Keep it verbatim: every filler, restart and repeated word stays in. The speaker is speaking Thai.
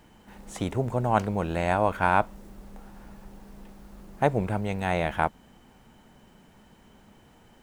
สี่ทุ่มเขานอนกันหมดแล้วอะครับให้ผมทำยังไงอะครับ